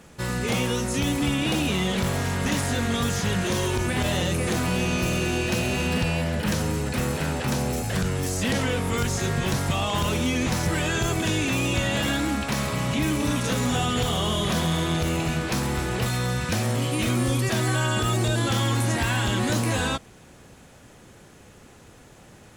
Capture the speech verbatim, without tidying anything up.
It'll do me in this emotional reckoning. This irreversible fall you threw me in. You moved along. You moved along a long time ago.